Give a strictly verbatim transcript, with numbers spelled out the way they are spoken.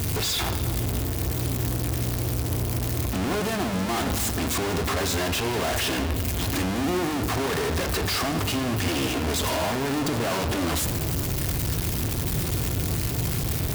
More than a month before the presidential election, the media reported that the Trump campaign was already developing a